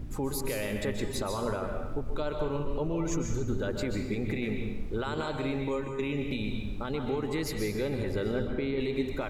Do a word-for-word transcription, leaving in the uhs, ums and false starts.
Foods केळ्यांच्या चिप्सा वांगडा उपकार करून अमूल शुद्ध दुधाची व्हिपिंग क्रीम, लाना ग्रीनबर्ड ग्रीन टी आनी बोर्जेस वेगन हेझलनट पेय लेगीत काड.